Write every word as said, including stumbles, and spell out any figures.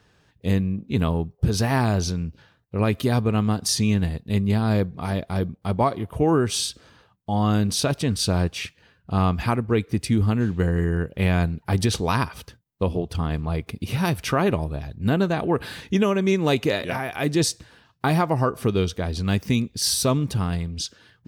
and, you know, pizzazz. And they're like, yeah, but I'm not seeing it. And yeah, I, I, I, I bought your course on such and such, um, how to break the two hundred barrier. And I just laughed the whole time. Like, yeah, I've tried all that. None of that worked. You know what I mean? Like, yeah. I, I just, I have a heart for those guys. And I think sometimes